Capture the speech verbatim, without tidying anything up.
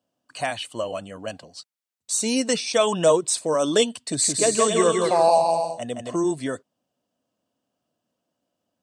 cash flow on your rentals. See the show notes for a link to schedule your call and improve your